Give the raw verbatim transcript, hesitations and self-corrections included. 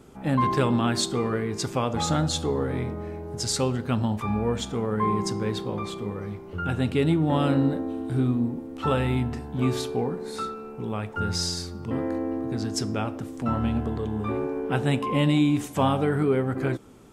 And to tell my story, it's a father-son story, it's a soldier come home from war story, it's a baseball story. I think anyone who played youth sports will like this book because it's about the forming of a little league. I think any father who ever coached